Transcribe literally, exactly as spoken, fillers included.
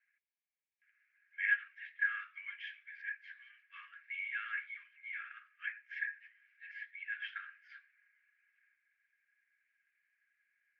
Während der deutschen Besetzung war Nea Ionia ein Zentrum des Widerstands.